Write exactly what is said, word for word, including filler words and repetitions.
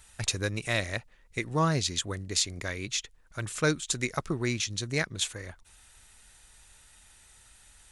lighter than the air, it rises when disengaged and floats to the upper regions of the atmosphere.